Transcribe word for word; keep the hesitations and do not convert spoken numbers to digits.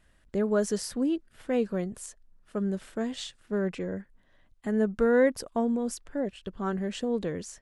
There was a sweet fragrance from the fresh verdure, and the birds almost perched upon her shoulders.